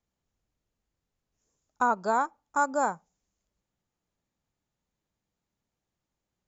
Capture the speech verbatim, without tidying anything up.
ага ага